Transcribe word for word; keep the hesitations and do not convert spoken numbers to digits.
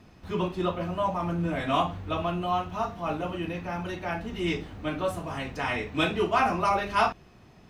คือบางทีเราไปข้างนอกมามันเหนื่อยเนาะเรามานอนพักผ่อนแล้วมาอยู่ในการบริการที่ดีมันก็สบายใจเหมือนอยู่บ้านของเราเลยครับ